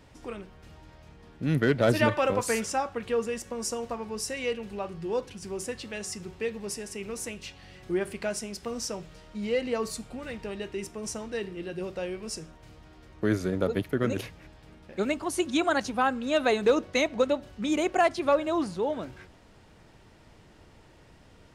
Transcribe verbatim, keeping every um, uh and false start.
Procurando. Hum, verdade. Você já né? parou Nossa. pra pensar? Porque eu usei a expansão, tava você e ele um do lado do outro. Se você tivesse sido pego, você ia ser inocente. Eu ia ficar sem expansão. E ele é o Sukuna, então ele ia ter expansão dele. Ele ia derrotar eu e você. Pois é, ainda eu, bem que pegou nele. Eu nem consegui, mano, ativar a minha, velho. Não deu tempo. Quando eu mirei pra ativar, o Inê usou, mano.